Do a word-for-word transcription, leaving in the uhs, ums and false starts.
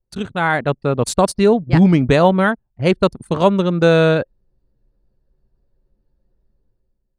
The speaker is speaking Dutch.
terug naar dat, uh, dat stadsdeel, ja. Blooming-Bijlmer. Heeft dat veranderende